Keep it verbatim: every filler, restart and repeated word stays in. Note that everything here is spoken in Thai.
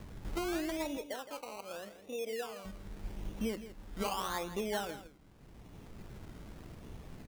พรุ่งนี้มันวันหยุดแล้วก็ออกเหรอมีหรือยังหยุดรายเดียว